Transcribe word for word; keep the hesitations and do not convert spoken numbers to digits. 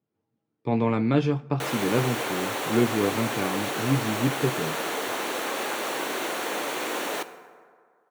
Pendant la majeure partie de l'aventure, le joueur incarne Woody Woodpecker.